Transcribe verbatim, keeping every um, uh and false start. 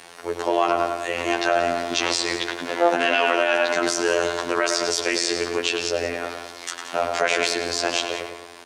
We pull on a anti-G suit, and then over that comes the, the rest of the spacesuit, which is a uh, pressure suit essentially.